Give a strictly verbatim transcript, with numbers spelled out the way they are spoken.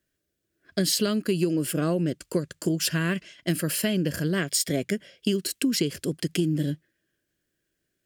Een slanke jonge vrouw met kort kroeshaar en verfijnde gelaatstrekken hield toezicht op de kinderen.